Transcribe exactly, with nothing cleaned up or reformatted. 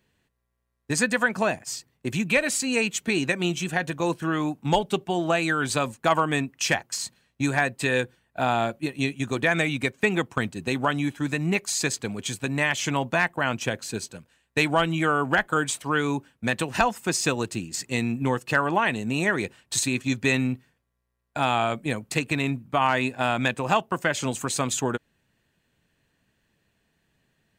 This is a different class. If you get a C H P, that means you've had to go through multiple layers of government checks. You had to, uh, you, you go down there, you get fingerprinted. They run you through the N I C S system, which is the National Background Check System. They run your records through mental health facilities in North Carolina, in the area, to see if you've been, uh, you know, taken in by uh, mental health professionals for some sort of